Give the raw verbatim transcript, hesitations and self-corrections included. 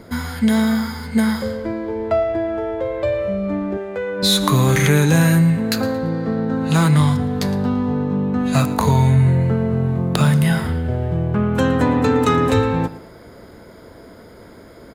Na, na. Scorre lento la notte, la compagna.